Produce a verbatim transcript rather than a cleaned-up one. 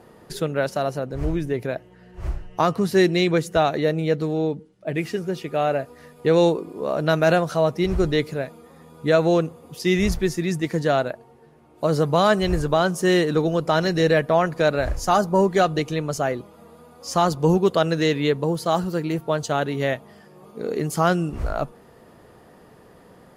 सुन रहा है, सारा सारा दिन मूवीज देख रहा है, आंखों से नहीं बचता, यानी या तो वो एडिक्शन का शिकार है, या वो नामहरम ख़वातीन को देख रहा है, या वो सीरीज पे सीरीज देखा जा रहा है, और ज़बान यानी ज़बान से लोगों को ताने दे रहा है, टॉन्ट कर रहा है। सास बहू के आप देख लें मसाइल, सास बहू को ताने दे रही है, बहू सास को तकलीफ पहुंचा रही है, इंसान